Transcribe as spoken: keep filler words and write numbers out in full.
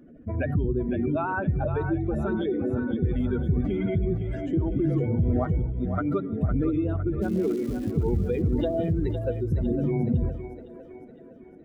La cour des miracles, avec des poissons cinglés, des lits de fouilles, tu en prison, raconte, mais un peu camé, aux belles graines, les stades de saison.